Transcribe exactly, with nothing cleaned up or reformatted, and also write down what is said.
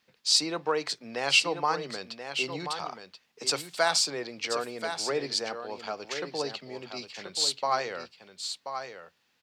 Cedar Breaks National Cedar Monument Breaks National in Utah. Monument it's in a Utah. fascinating journey a and a great example of how the triple A community can inspire, can inspire